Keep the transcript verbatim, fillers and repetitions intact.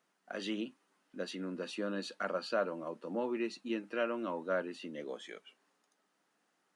Allí, las inundaciones arrasaron automóviles y entraron a hogares y negocios.